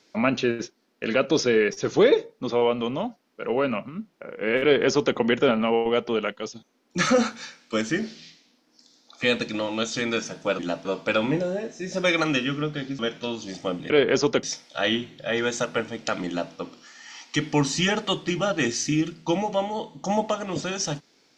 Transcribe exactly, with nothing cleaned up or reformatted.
No manches, el gato se, se fue, nos abandonó. Pero bueno, eso te convierte en el nuevo gato de la casa. Pues sí. Fíjate que no, no estoy en desacuerdo. Pero mira, eh, sí se ve grande. Yo creo que aquí se ve todos mis muebles. Eso te... Ahí, ahí va a estar perfecta mi laptop. Que por cierto, te iba a decir, ¿cómo vamos, cómo pagan ustedes aquí